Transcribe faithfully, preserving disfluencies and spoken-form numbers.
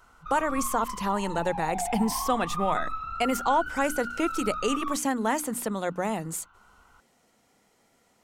buttery soft Italian leather bags, and so much more. And is all priced at fifty to eighty percent less than similar brands.